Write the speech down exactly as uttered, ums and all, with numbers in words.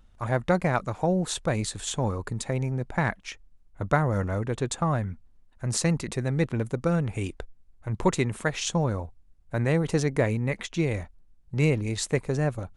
I have dug out the whole space of soil containing the patch, a barrow load at a time, and sent it to the middle of the burn heap, and put in fresh soil, and there it is again next year, nearly as thick as ever.